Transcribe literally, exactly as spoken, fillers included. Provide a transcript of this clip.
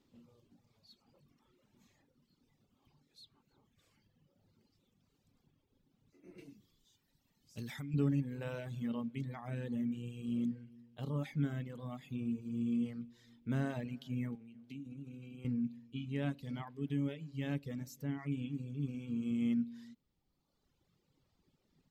الحمد لله رب العالمين الرحمن الرحيم مالك يوم الدين إياك نعبد وإياك نستعين